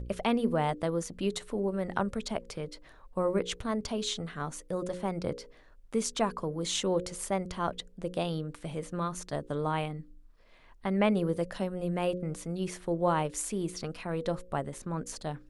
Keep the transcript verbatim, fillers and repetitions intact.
If anywhere there was a beautiful woman unprotected, or a rich plantation house ill-defended, this jackal was sure to scent out the game for his master, the lion. And many were the comely maidens and youthful wives seized and carried off by this monster.